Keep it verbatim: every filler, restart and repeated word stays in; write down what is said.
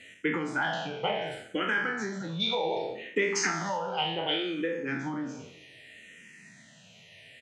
Because that's but what happens is the ego takes control and the mind therefore is